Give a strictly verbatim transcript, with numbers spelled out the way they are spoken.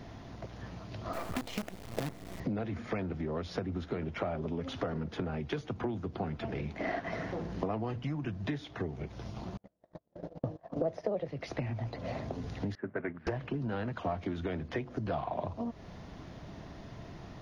That nutty friend of yours said he was going to try a little experiment tonight, just to prove the point to me. Well, I want you to disprove it. What sort of experiment? He said that exactly nine o'clock he was going to take the doll... Oh.